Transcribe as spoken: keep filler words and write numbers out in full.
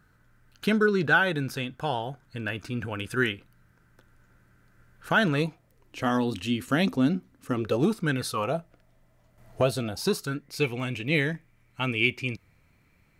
Kimberly died in Saint Paul in nineteen twenty-three. Finally, Charles G. Franklin from Duluth, Minnesota, was an assistant civil engineer on the eighteen